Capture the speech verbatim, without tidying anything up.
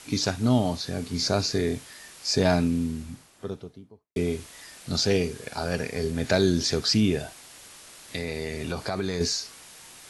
quizás no, o sea, quizás eh, sean prototipos que, no sé, a ver, el metal se oxida, eh, los cables